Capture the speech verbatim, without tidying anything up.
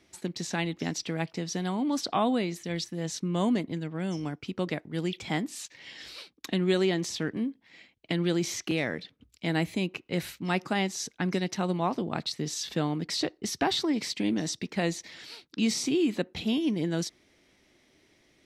them to sign advance directives. And almost always there's this moment in the room where people get really tense and really uncertain and really scared. And I think if my clients, I'm going to tell them all to watch this film, especially extremists, because you see the pain in those